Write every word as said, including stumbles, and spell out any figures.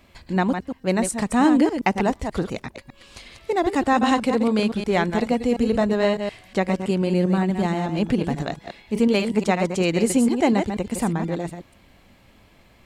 නමුත් වෙනස් කථාංග ඇතුළත් කෘතියක්. ඉතින් අපි කතා බහ කරමු මේ කෘතිය අන්තර්ගතය පිළිබඳව, ජගත්ගේ මේ නිර්මාණ ව්‍යායාමයේ පිළිබඳව. ඉතින් ලේඛක ජගත් ජයදිරිසිංහ දැන් අපිත් එක්ක සම්බන්ධ වෙලා